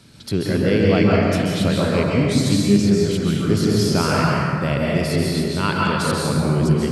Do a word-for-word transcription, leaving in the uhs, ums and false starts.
To, and they like to teach, like, okay, if you see this in the street, this is a sign that this is not just someone who is addicted.